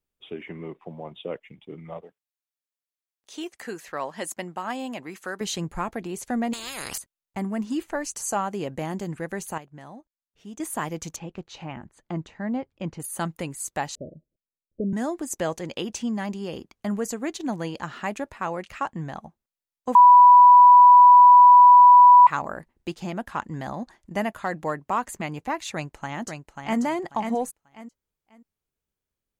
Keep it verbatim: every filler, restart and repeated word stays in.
as you move from one section to another. Keith Cuthrell has been buying and refurbishing properties for many years, and when he first saw the abandoned Riverside Mill, he decided to take a chance and turn it into something special. The mill was built in eighteen ninety-eight and was originally a hydro-powered cotton mill. Over power became a cotton mill, then a cardboard box manufacturing plant, and then a whole...